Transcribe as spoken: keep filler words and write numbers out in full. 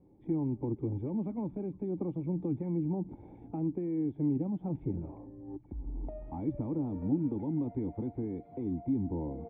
Portuense. Vamos a conocer este y otros asuntos ya mismo. Antes miramos al cielo. A esta hora Mundo Bomba te ofrece el tiempo.